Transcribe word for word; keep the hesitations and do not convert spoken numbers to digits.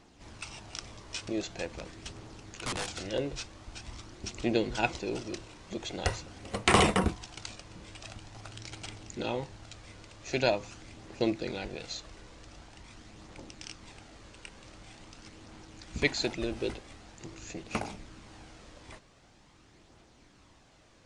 newspaper. Cut off the end. You don't have to, but it looks nicer. Now, you should have something like this. Fix it a little bit and finish.